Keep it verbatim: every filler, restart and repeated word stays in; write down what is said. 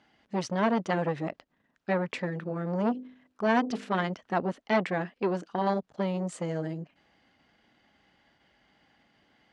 There's not a doubt of it, I returned warmly, glad to find that with Edra it was all plain sailing.